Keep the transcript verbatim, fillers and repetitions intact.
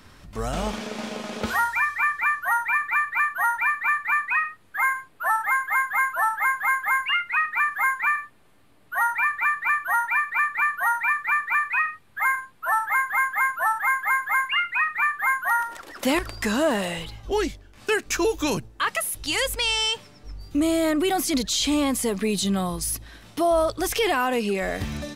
Bro? They're good. Oi, they're too good. Excuse me. Man, we don't stand a chance at regionals. But let's get out of here.